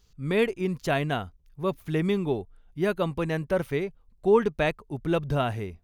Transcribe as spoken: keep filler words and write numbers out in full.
Made in China व flamingo या कंपन्यांतर्फे cold pack उपलब्ध आहे.